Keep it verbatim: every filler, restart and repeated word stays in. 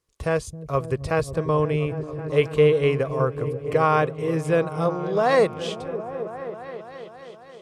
test of the testimony, aka the Ark of God, is an alleged